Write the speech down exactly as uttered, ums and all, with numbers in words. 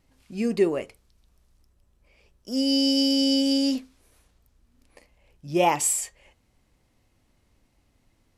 You do it. E. Yes.